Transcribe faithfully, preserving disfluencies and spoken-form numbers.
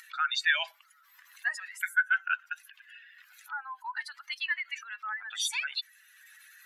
管理してよ。大丈夫です。あの今回ちょっと敵が出てくるとあれなんで戦技